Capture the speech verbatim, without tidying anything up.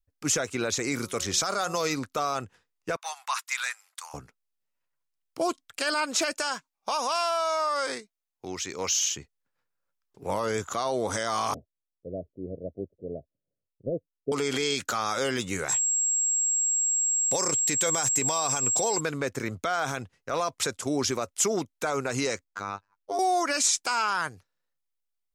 Pysäkillä se irtosi saranoiltaan ja pompahti lentoon. Putkelan setä, hohoi, huusi Ossi. Voi kauheaa, pelästyi herra Putkela. Nyt tuli liikaa öljyä. Portti tömähti maahan kolmen metrin päähän ja lapset huusivat suut täynnä hiekkaa. Uudestaan!